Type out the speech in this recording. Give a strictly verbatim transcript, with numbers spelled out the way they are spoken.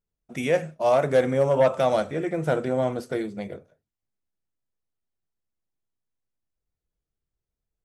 आती है और गर्मियों में बहुत काम आती है, लेकिन सर्दियों में हम इसका यूज नहीं करते।